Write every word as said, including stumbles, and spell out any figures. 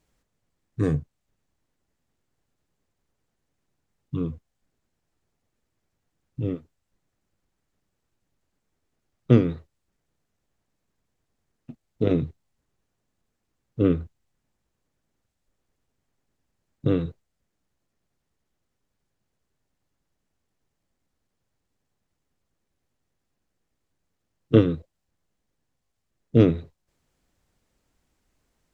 응, 응, 응, 응, 응, 응, 응, 응, 응.